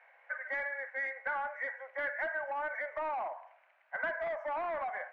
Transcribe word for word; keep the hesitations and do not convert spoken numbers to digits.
To get anything done is to get everyone involved. And that goes for all of you.